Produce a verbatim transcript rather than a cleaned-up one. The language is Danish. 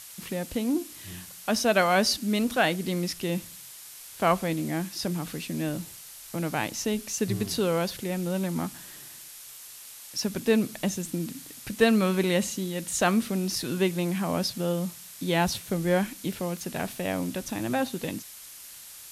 flere penge. Mm. Og så er der jo også mindre akademiske fagforeninger, som har fusioneret undervejs, ikke? Så det mm. betyder jo også flere medlemmer. Så på den, altså sådan, på den måde vil jeg sige, at samfundsudviklingen har også været i jeres favør i forhold til, at der er færre unge, der tager en erhvervsuddannelse.